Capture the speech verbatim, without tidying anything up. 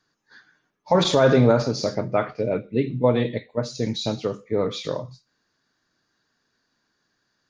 Horse riding lessons are conducted at Bleakbody Equestrian Centre of Pillars Road.